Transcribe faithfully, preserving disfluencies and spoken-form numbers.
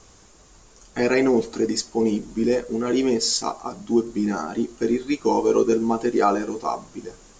Era inoltre disponibile una rimessa a due binari per il ricovero del materiale rotabile.